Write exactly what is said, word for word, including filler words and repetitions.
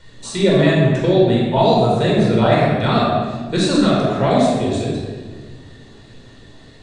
See a man who told me all the things that I have done. This is not the Christ, is it?